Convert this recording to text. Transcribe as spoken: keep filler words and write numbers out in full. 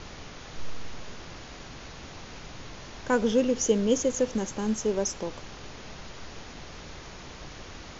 как жили в семь месяцев на станции восток